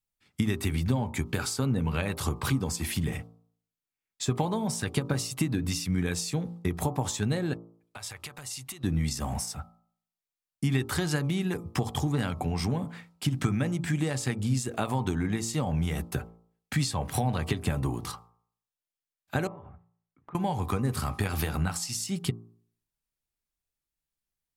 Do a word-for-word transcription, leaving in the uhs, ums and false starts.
Il est évident que personne n'aimerait être pris dans ses filets. Cependant, sa capacité de dissimulation est proportionnelle à sa capacité de nuisance. Il est très habile pour trouver un conjoint qu'il peut manipuler à sa guise avant de le laisser en miettes, puis s'en prendre à quelqu'un d'autre. Alors, comment reconnaître un pervers narcissique ?